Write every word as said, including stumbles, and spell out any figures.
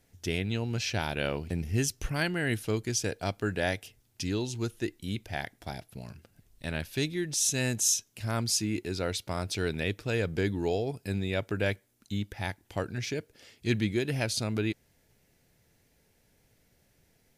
Daniel Machado, and his primary focus at Upper Deck deals with the E PAC platform. And I figured since ComC is our sponsor and they play a big role in the Upper Deck E PAC partnership, it'd be good to have somebody